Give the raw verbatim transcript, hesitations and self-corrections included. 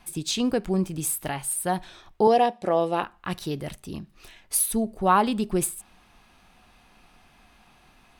Questi cinque punti di stress, ora prova a chiederti su quali di questi